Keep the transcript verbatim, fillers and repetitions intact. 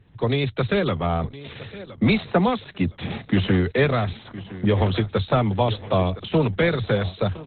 niistä selvää. Missä maskit, kysyy eräs, johon sitten Sam vastaa, sun perseessä.